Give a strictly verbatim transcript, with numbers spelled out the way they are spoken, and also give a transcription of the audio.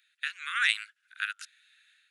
And mine.